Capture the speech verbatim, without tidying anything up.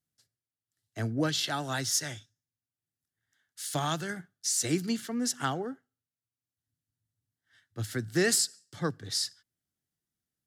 And what shall I say? Father, save me from this hour. But for this purpose,